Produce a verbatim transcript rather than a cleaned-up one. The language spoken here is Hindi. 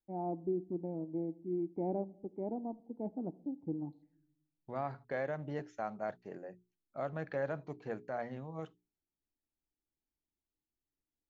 आप भी सुने होंगे कि कैरम, तो कैरम आपको कैसा लगता है खेलना? वाह, कैरम भी एक शानदार खेल है। और मैं कैरम तो खेलता ही हूँ। और